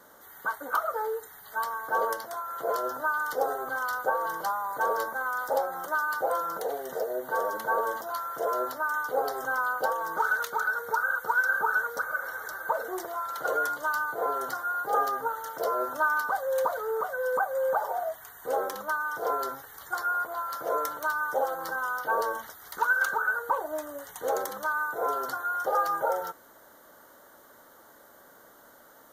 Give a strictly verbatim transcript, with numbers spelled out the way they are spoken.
Happy holidays!